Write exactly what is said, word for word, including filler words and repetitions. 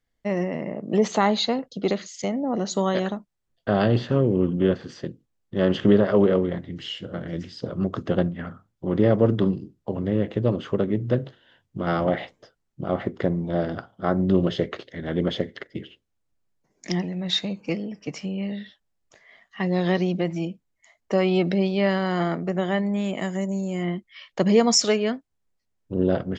آه لسه عايشة كبيرة في السن ولا صغيرة؟ عايشة وكبيرة في السن. يعني مش كبيرة أوي أوي، يعني مش يعني لسه ممكن تغني. وليها برضو أغنية كده مشهورة جدا مع واحد مع واحد كان آه، عنده مشاكل، يعني عليه مشاكل كتير. يعني مشاكل كتير. حاجة غريبة دي. طيب هي بتغني أغاني. طب هي مصرية؟ لا،